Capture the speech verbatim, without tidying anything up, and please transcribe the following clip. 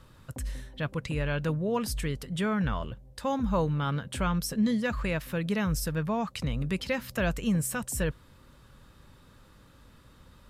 rapporterar The Wall Street Journal. Tom Homan, Trumps nya chef för gränsövervakning, bekräftar att insatser